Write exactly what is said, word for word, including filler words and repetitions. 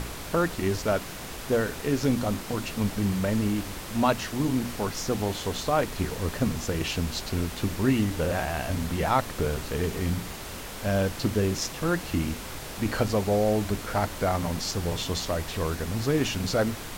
Turkey is that there isn't, unfortunately, many much room for civil society organizations to, to breathe and be active in uh, today's Turkey because of all the crackdown on civil society organizations. And